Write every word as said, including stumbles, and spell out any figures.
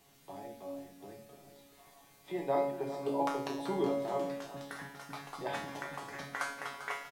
Bye, bye, bye, bye. Vielen Dank, dass Sie auch dazu zugehört haben. Ja.